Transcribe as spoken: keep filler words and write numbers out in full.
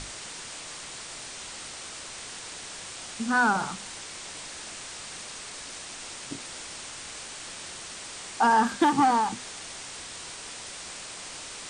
हाँ। अ,